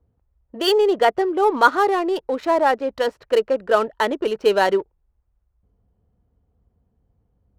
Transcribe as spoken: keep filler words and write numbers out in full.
దీనిని గతంలో మహారాణి ఉషారాజే ట్రస్ట్ క్రికెట్ గ్రౌండ్ అని పిలిచేవారు.